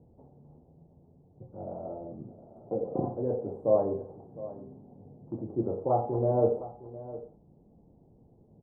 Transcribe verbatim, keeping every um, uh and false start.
Um, but I guess the side, you could keep a flash in there.